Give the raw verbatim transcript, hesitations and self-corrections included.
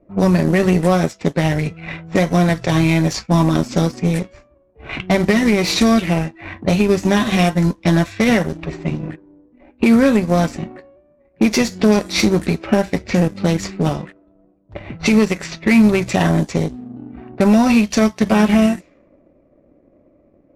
woman really was to Barry, said one of Diana's former associates. And Barry assured her that he was not having an affair with Basima. He really wasn't. He just thought she would be perfect to replace Flo. She was extremely talented. The more he talked about her,